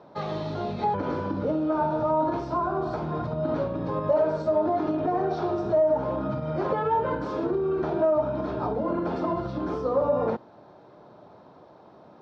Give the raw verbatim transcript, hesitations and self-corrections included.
In my father's house, there are so many mansions there. If there were not true, you know, I would have told you so.